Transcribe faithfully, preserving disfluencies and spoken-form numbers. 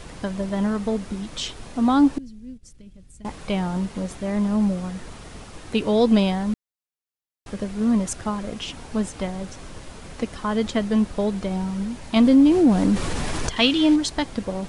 of the venerable beech, among whose roots they had sat down, was there no more. The old man, for the ruinous cottage, was dead. The cottage had been pulled down, and a new one, tidy and respectable,